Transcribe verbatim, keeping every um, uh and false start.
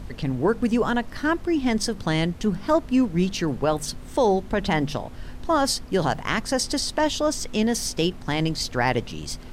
can work with you on a comprehensive plan to help you reach your wealth's full potential. Plus, you'll have access to specialists in estate planning strategies.